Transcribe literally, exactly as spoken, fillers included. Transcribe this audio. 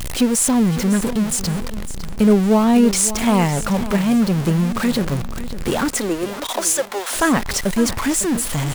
She was silent another instant, in a wide stare comprehending the incredible, the utterly impossible fact of his presence there.